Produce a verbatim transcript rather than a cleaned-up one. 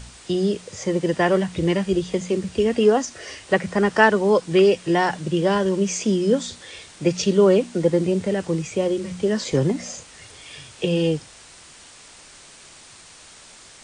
y se decretaron las primeras diligencias investigativas, las que están a cargo de la Brigada de Homicidios de Chiloé, dependiente de la Policía de Investigaciones. Eh,